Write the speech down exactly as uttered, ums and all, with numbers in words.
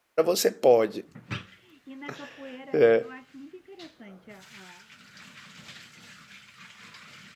você pode. E na capoeira, é. eu acho muito interessante a... a...